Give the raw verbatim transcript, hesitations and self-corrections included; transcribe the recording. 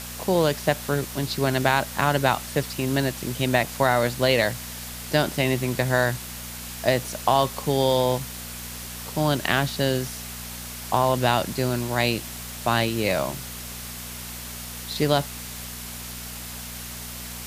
Cool, except for when she went about out about fifteen minutes and came back four hours later. Don't say anything to her. It's all cool. Cool and Asha's all about doing right by you. She left